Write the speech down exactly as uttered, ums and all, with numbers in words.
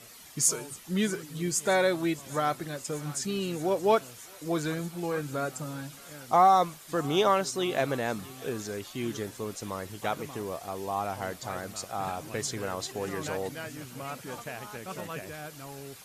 You so, music. You started with rapping at seventeen. What what was your influence that time? Um, for me, honestly, Eminem is a huge influence of mine. He got me through a, a lot of hard times. Uh, basically, when I was four years old. Nothing like that. No.